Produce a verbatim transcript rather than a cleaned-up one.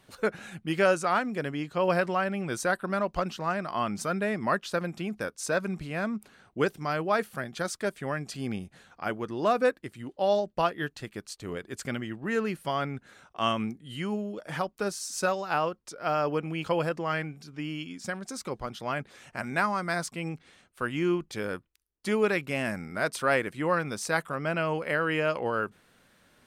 because I'm going to be co-headlining the Sacramento Punchline on Sunday, March seventeenth at seven p.m. with my wife, Francesca Fiorentini. I would love it if you all bought your tickets to it. It's going to be really fun. Um, you helped us sell out uh, when we co-headlined the San Francisco Punchline, and now I'm asking for you to do it again. That's right. If you're in the Sacramento area or